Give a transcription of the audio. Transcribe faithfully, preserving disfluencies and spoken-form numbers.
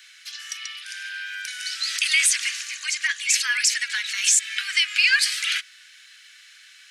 Elizabeth, what about these flowers for the mud vase? Oh, they're beautiful.